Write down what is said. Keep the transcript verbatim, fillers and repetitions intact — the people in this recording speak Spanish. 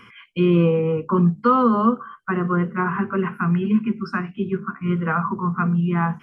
eh, con todo para poder trabajar con las familias, que tú sabes que yo eh, trabajo con familias